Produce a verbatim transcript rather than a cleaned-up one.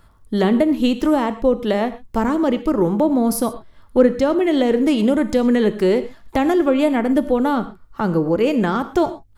London Heathrow ஏர்போர்ட்ல பராமரிப்பு ரொம்ப மோசம். ஒரு டெர்மினல்ல இருந்து இன்னொரு டெர்மினலுக்கு டனல் வழியா நடந்து போனா அங்க ஒரே நாத்தம்.